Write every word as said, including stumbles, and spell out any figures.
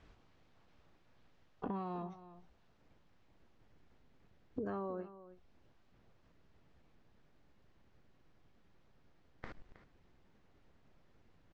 Ờ, rồi.